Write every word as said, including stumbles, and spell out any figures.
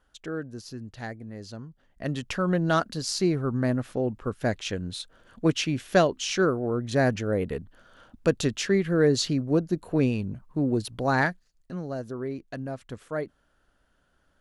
understood this antagonism and determined not to see her manifold perfections, which he felt sure were exaggerated, but to treat her as he would the queen, who was black and leathery enough to frighten